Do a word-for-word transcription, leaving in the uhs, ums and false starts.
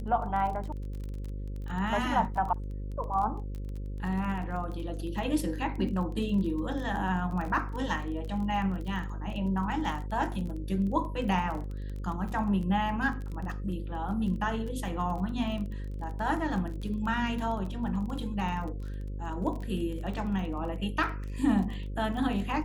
lợn này, nói chung à. nói chung là nó có nhiều món. À rồi, vậy là chị thấy cái sự khác biệt đầu tiên giữa là ngoài Bắc với lại trong Nam rồi nha. Hồi nãy em nói là Tết thì mình trưng quất với đào, còn ở trong miền Nam á, mà đặc biệt là ở miền Tây với Sài Gòn á nha em, là Tết đó là mình trưng mai thôi chứ mình không có trưng đào. À, quất thì ở trong này gọi là cây tắc tên nó hơi khác